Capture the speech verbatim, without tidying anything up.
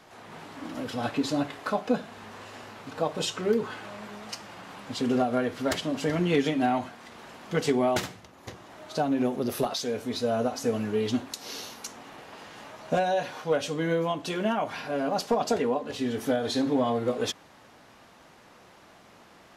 Looks like it's like a copper, a copper screw. Consider that very professional. So you can use it now pretty well. Standing up with a flat surface there, that's the only reason. Uh, where shall we move on to now? Uh, let's put, I'll tell you what, this is a fairly simple one. We've got this